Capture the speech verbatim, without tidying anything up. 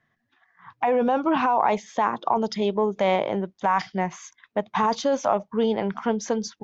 I remember how I sat on the table there in the blackness, with patches of green and crimson sward.